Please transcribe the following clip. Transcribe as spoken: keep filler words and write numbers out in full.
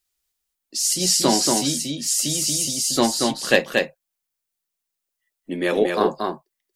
six cent six, six, six cents près. Numéro un.